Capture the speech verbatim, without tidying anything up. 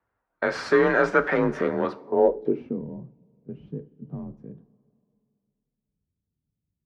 As soon as the painting was brought to shore, the ship departed.